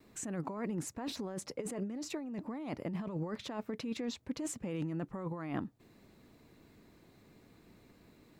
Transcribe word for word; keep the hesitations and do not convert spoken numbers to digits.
Center Gardening Specialist is administering the grant and held a workshop for teachers participating in the program.